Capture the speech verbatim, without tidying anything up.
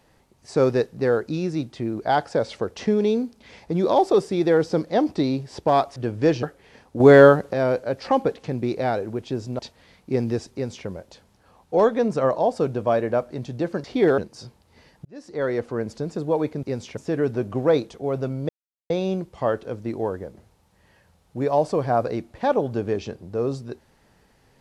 so that they're easy to access for tuning. And you also see there are some empty spots division where a, a trumpet can be added, which is not in this instrument. Organs are also divided up into different tiers. This area, for instance, is what we can consider the grate or the main part of the organ. We also have a pedal division. Those that